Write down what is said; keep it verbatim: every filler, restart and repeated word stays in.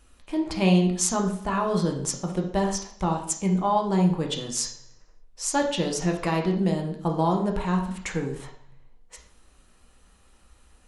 contained some thousands of the best thoughts in all languages, such as have guided men along the path of truth.